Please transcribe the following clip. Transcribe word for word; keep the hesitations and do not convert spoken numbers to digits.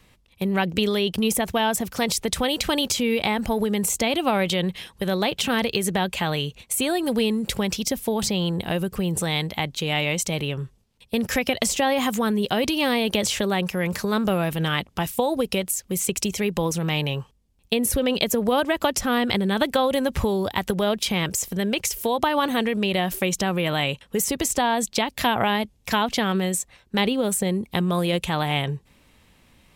In Rugby League, New South Wales have clinched the twenty twenty-two Ampol Women's State of Origin with a late try to Isabel Kelly, sealing the win twenty to fourteen over Queensland at G I O Stadium. In cricket, Australia have won the O D I against Sri Lanka in Colombo overnight by four wickets with sixty-three balls remaining. In swimming, it's a world record time and another gold in the pool at the World Champs for the mixed four by one hundred metre freestyle relay, with superstars Jack Cartwright, Kyle Chalmers, Maddie Wilson and Molly O'Callaghan.